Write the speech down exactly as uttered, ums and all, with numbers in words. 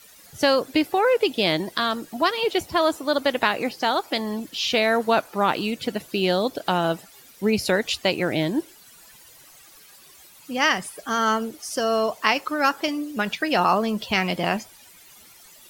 So before we begin, um, why don't you just tell us a little bit about yourself and share what brought you to the field of research that you're in? Yes. Um, so I grew up in Montreal in Canada.